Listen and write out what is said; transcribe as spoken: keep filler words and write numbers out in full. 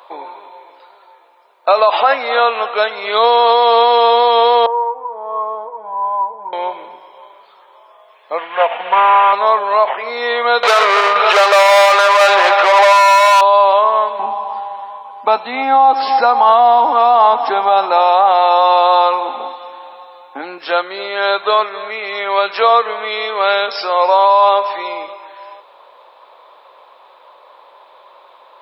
الحي القيوم الرحمن الرحيم ذا الجلال والإكرام بديع السماوات والأرض من جميع ظلمي وجرمي وإسرافي